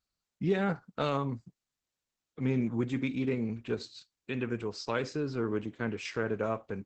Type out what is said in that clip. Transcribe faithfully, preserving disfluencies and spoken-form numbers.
Yeah. Um, I mean, would you be eating just individual slices or would you kind of shred it up and